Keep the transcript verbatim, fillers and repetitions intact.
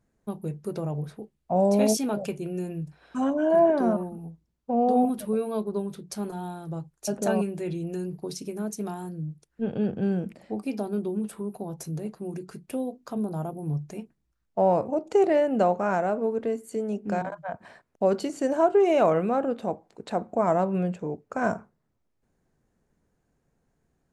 하고 예쁘더라고. 소, 어, 첼시 마켓 있는 아, 곳도 어, 너무 조용하고 너무 좋잖아. 막 맞아. 직장인들이 있는 곳이긴 하지만 응, 응, 응. 거기 나는 너무 좋을 것 같은데? 그럼 우리 그쪽 한번 알아보면 어때? 어, 호텔은 너가 알아보기로 했으니까 음. 버짓은 하루에 얼마로 잡, 잡고 알아보면 좋을까?